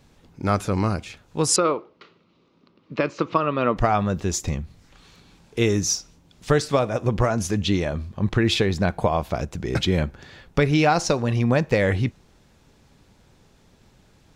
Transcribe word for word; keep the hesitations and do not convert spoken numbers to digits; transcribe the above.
Not so much. Well, so that's the fundamental problem with this team is, first of all, that LeBron's the G M. I'm pretty sure he's not qualified to be a G M. But he also, when he went there, he